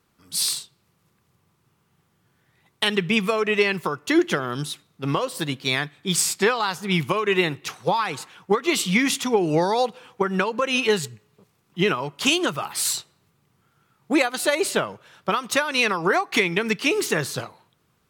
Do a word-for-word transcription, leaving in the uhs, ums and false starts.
And to be voted in for two terms, the most that he can, he still has to be voted in twice. We're just used to a world where nobody is, you know, king of us. We have a say-so. But I'm telling you, in a real kingdom, the king says so.